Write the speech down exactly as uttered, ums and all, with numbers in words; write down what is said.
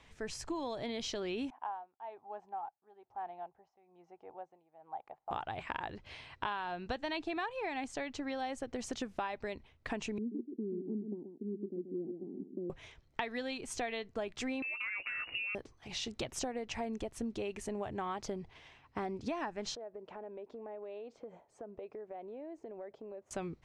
For school, initially, um, I was not really planning on pursuing music. It wasn't even like a thought I had. Um, but then I came out here and I started to realize that there's such a vibrant country music scene. So I really started like dreaming that I should get started, try and get some gigs and whatnot. And And yeah, eventually I've been kind of making my way to some bigger venues and working with some